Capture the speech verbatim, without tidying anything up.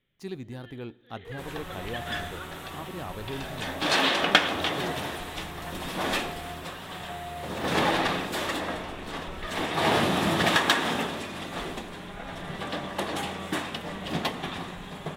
ചില വിദ്യാർത്ഥികൾ അധ്യാപകരെ കളിയാക്കുന്നത് അവരെ അവഹേളിക്കുന്നു.